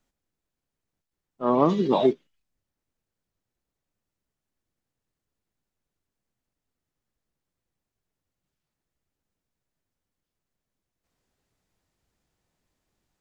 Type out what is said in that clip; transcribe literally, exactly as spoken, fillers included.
đó gọi.